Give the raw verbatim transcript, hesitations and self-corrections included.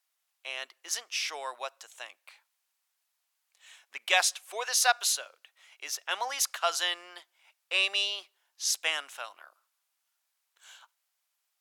and isn't sure what to think. The guest for this episode is Emily's cousin, Amy Spanfelner.